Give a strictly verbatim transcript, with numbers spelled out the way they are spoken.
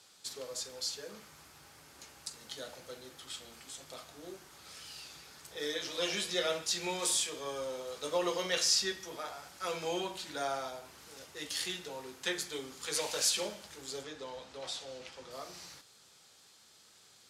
Une histoire assez ancienne et qui a accompagné tout son, tout son parcours. Et je voudrais juste dire un petit mot sur... Euh, d'abord le remercier pour un, un mot qu'il a écrit dans le texte de présentation que vous avez dans, dans son programme.